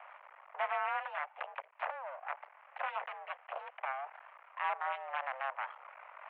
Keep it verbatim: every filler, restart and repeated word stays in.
There were only, I think, two or three hundred people elbowing one another.